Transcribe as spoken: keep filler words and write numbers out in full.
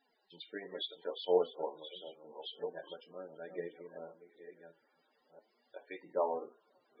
It's pretty much until source for them. They don't have much money. They gave him a, a fifty dollar